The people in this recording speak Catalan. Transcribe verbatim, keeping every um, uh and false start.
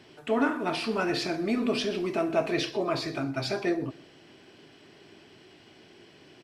factora la suma de set mil dos-cents vuitanta-tres coma setanta-set euros.